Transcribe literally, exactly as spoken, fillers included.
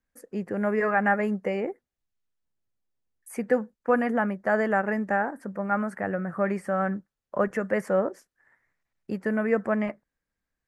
y tu novio gana veinte, si tú pones la mitad de la renta, supongamos que a lo mejor y son ocho pesos, y tu novio pone